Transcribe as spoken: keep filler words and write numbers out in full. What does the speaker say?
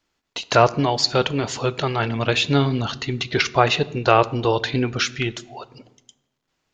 Die Datenauswertung erfolgt an einem Rechner, nachdem die gespeicherten Daten dorthin überspielt wurden.